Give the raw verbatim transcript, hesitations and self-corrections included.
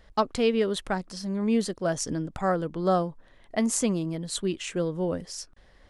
Octavia was practicing her music lesson in the parlor below, and singing in a sweet, shrill voice.